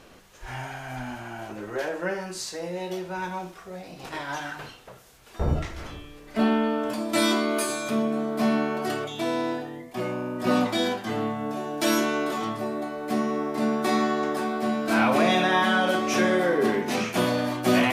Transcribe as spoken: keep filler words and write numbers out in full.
The Reverend said if I don't pray now,